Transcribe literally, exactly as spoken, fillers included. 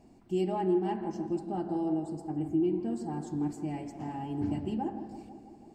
Quiero animar, por supuesto, a todos los establecimientos a sumarse a esta iniciativa